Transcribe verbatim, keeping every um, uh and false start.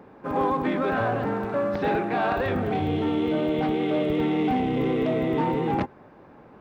cerca de mí.